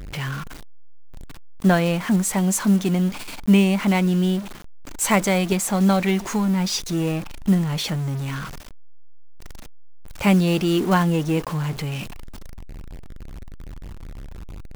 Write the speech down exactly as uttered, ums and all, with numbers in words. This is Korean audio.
너의 항상 섬기는 내 하나님이 사자에게서 너를 구원하시기에 능하셨느냐. 다니엘이 왕에게 고하되